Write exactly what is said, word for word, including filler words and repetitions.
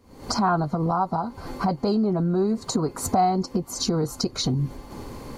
town of Alava had been in a move to expand its jurisdiction.